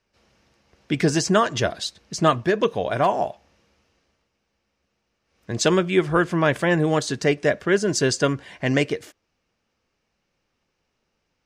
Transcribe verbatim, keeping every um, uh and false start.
Because it's not just. It's not biblical at all. And some of you have heard from my friend who wants to take that prison system and make it